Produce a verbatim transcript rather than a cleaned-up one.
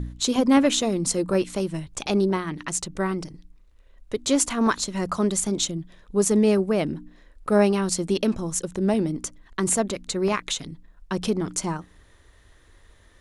She had never shown so great favour to any man as to Brandon, but just how much of her condescension was a mere whim, growing out of the impulse of the moment and subject to reaction, I could not tell.